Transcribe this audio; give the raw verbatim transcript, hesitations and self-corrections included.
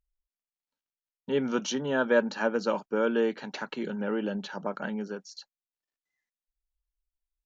Neben Virginia werden teilweise auch Burleigh, Kentucky und Maryland Tabak eingesetzt.